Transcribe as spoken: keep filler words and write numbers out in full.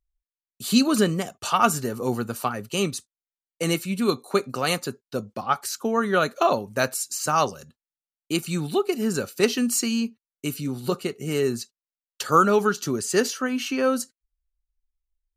he was a net positive over the five games. And if you do a quick glance at the box score, you're like, oh, that's solid. If you look at his efficiency, if you look at his turnovers to assist ratios,